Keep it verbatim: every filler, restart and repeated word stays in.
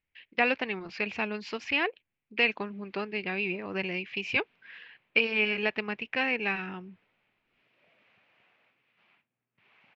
Ya lo tenemos, el salón social del conjunto donde ella vive o del edificio. Eh, la temática de la,